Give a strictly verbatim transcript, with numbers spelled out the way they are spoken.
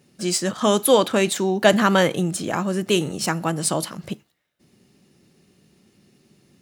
即使合作推出跟他们影集啊或是电影相关的收藏品。